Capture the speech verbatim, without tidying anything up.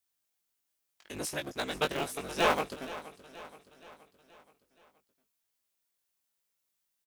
الناس هي بتنام من بدري اصلا، ازاي عملتوا كده؟